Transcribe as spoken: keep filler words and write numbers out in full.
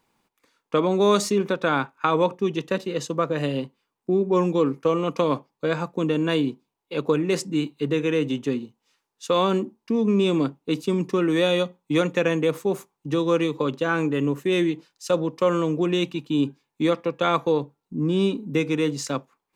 to bo ngo siltata ha waktuji tati e subaka he huɓol ngol tolnoto ko e hakkunde nayi e ko lesɗi e degereji joyi so on tugnima e cimtol weeyo yontere nde fof jogori ko jangde no feewi sabu tolno nguleki ki yottotako ni degereji sappo